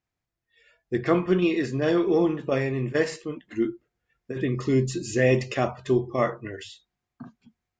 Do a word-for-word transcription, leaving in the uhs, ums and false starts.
The company is now owned by an investment group that includes Z Capital Partners.